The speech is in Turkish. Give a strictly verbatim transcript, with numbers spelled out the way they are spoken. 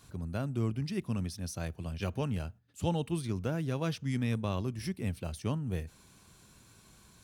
bakımından dördüncü ekonomisine sahip olan Japonya, son otuz yılda yavaş büyümeye bağlı düşük enflasyon ve